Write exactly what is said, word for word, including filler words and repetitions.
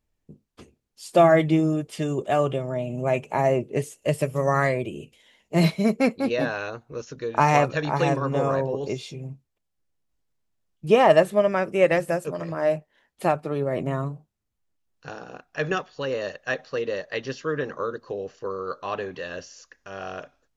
Stardew to Elden Ring. Like I it's it's a variety. I Yeah, that's a good swap. have Have you I played have Marvel no Rivals? issue. Yeah, that's one of my yeah, that's that's one of Okay. my top three right now. Uh, I've not play it. I played it. I just wrote an article for Autodesk. Uh,